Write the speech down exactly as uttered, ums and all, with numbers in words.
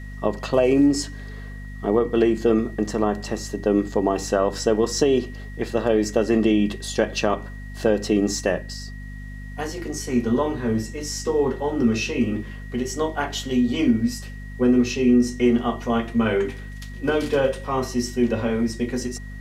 of claims. I won't believe them until I've tested them for myself, so we'll see if the hose does indeed stretch up thirteen steps. As you can see, the long hose is stored on the machine, but it's not actually used when the machine's in upright mode. No dirt passes through the hose because it's